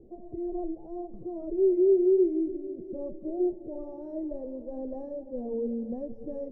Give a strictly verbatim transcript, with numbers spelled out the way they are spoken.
فقير الآخرين شفوق على الغلابة والمساكين.